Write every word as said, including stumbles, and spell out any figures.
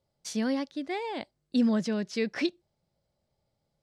塩焼きで芋焼酎クイッ